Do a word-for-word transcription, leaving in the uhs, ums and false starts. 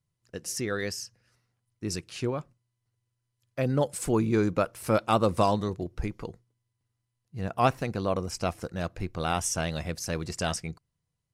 It's serious. There's a cure. And not for you, but for other vulnerable people. You know, I think a lot of the stuff that now people are saying or have say, we're just asking